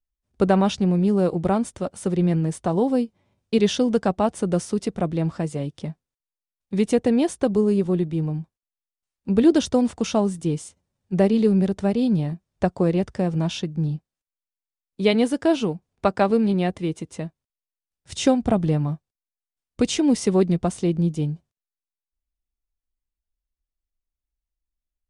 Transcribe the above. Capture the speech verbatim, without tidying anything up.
По-домашнему милое убранство современной столовой и решил докопаться до сути проблем хозяйки. Ведь это место было его любимым. Блюда, что он вкушал здесь, дарили умиротворение, такое редкое в наши дни. «Я не закажу, пока вы мне не ответите». В чем проблема? Почему сегодня последний день?